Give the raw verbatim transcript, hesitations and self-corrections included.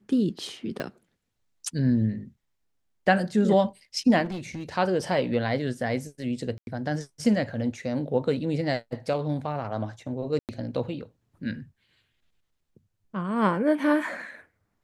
地区的。嗯，当然就是说西南地区它这个菜原来就是来自于这个地方，但是现在可能全国各地，因为现在交通发达了嘛，全国各地可能都会有。嗯啊，那它